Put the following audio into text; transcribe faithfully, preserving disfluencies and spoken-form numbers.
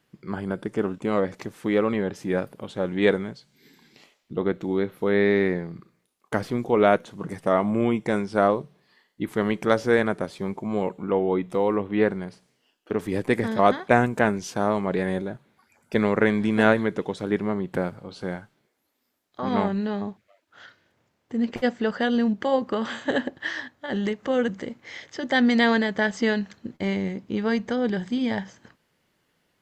Imagínate que la última vez que fui a la universidad, o sea, el viernes, lo que tuve fue casi un colapso porque estaba muy cansado y fui a mi clase de natación como lo voy todos los viernes. Pero fíjate que estaba Ajá. tan cansado, Marianela, que no rendí nada y me tocó salirme a mitad. O sea, Oh, no. no. Tenés que aflojarle un poco al deporte. Yo también hago natación eh, y voy todos los días.